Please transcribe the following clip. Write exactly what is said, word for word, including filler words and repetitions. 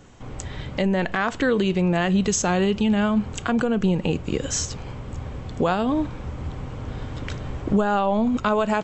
And then after leaving that, he decided, you know, I'm going to be an atheist. Well, well, I would have